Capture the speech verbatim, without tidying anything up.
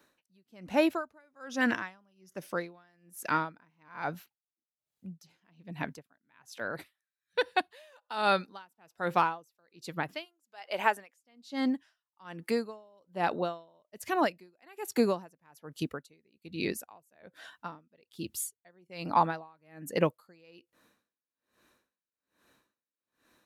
You can pay for a pro version. I only use the free ones. Um, I have, I even have different master um, LastPass profiles for each of my things, but it has an extension on Google that will, it's kind of like Google. And I guess Google has a password keeper too that you could use also. Um, but it keeps everything, all my logins. It'll create